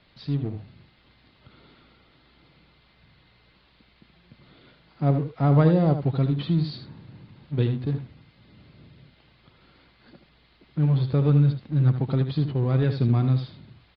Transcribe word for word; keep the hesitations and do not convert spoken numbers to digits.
سيبه. Ah, vaya a Apocalipsis veinte. Hemos estado en, en Apocalipsis por varias semanas.